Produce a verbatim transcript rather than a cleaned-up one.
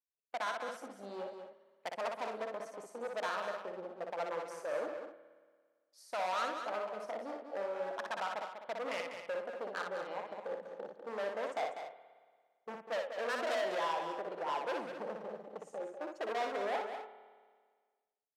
para conseguir, para que aquela família conseguir se livrar daquele, daquela maldição, só que ela não consegue uh, acabar com a boneca, tenta queimar a boneca, tenta, não consegue. Então, eu adorei, muito obrigada. Isso aí, chegou a ver.